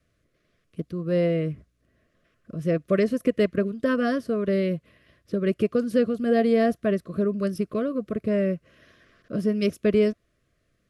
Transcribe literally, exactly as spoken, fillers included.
que tuve, o sea, por eso es que te preguntaba sobre, sobre qué consejos me darías para escoger un buen psicólogo, porque, o sea, en mi experiencia